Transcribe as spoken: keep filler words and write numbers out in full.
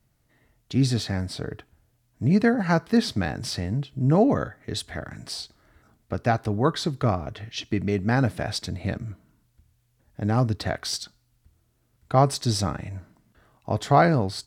Jesus answered, Neither hath this man sinned, nor his parents, but that the works of God should be made manifest in him. And now the text. God's design. All trials